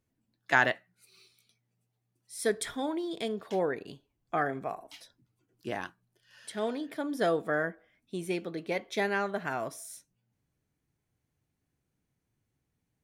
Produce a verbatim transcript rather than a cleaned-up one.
Got it. So Tony and Corey are involved. Yeah. Tony comes over. He's able to get Jen out of the house.